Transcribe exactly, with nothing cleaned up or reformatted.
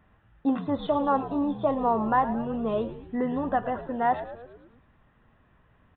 Il se surnomme initialement Mad Mooney, le nom d'un personnage